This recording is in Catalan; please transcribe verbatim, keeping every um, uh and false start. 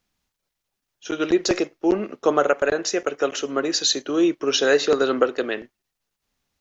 S'utilitza aquest punt com a referència perquè el submarí se situï i procedeixi al desembarcament.